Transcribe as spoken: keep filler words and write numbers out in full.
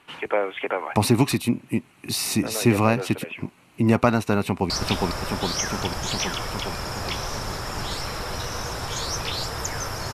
ce qui n'est pas, pas vrai. Pensez-vous que c'est une, une c'est, non, non, c'est vrai, c'est une, il n'y a pas d'installation pour prohibition, prohibition, prohibition, prohibition, prohibition, prohibition.